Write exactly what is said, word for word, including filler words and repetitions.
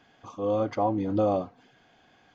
和着名的